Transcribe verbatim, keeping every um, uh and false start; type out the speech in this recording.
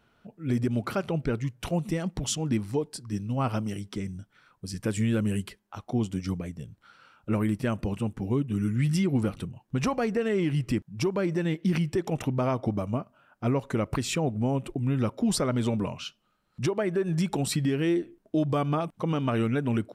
les démocrates ont perdu trente et un pour cent des votes des Noirs américaines aux États-Unis d'Amérique à cause de Joe Biden. Alors, il était important pour eux de le lui dire ouvertement. Mais Joe Biden est irrité. Joe Biden est irrité contre Barack Obama alors que la pression augmente au milieu de la course à la Maison-Blanche. Joe Biden dit considérer Obama comme un marionnette dans les